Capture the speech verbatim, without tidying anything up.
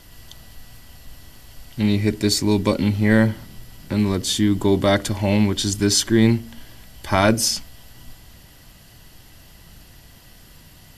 and you hit this little button here and lets you go back to home, which is this screen, pads.